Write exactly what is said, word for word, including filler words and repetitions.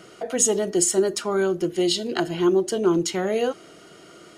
He represented the senatorial division of Hamilton, Ontario.